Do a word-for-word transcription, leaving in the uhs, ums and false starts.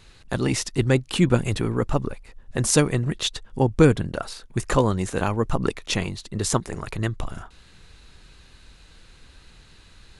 At least it made Cuba into a republic, and so enriched or burdened us with colonies that our republic changed into something like an empire.